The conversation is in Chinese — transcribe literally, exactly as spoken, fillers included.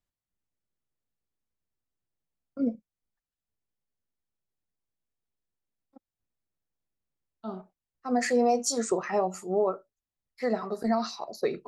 嗯嗯，他们是因为技术还有服务质量都非常好，所以